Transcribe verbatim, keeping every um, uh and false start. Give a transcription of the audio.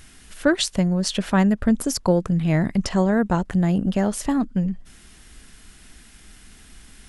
First thing was to find the Princess Goldenhair and tell her about the Nightingale's Fountain.